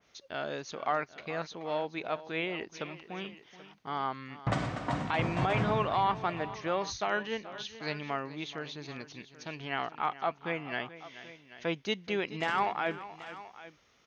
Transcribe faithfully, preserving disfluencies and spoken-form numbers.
Uh, so our chaos will all be upgraded at some point. Um, I might hold off on the drill sergeant just because I need more resources, and it's a seventeen hour upgrade. And I, if I did do it now, I